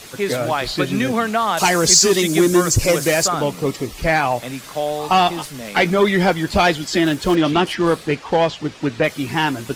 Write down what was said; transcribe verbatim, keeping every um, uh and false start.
his uh, wife, but knew her not. Hire a sitting women's head basketball coach with Cal. And he called uh, his name. I know you have your ties with San Antonio. I'm not sure if they cross with, with Becky Hammon, but